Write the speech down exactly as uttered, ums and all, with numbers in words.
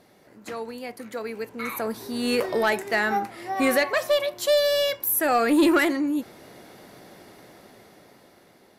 Joey, I took Joey with me, so he liked them. He was like, my favorite chips! So he went and he